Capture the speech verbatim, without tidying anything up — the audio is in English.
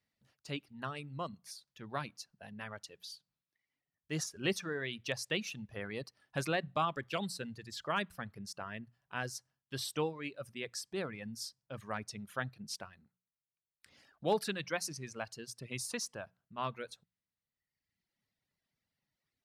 take nine months to write their narratives. This literary gestation period has led Barbara Johnson to describe Frankenstein as the story of the experience of writing Frankenstein. Walton addresses his letters to his sister, Margaret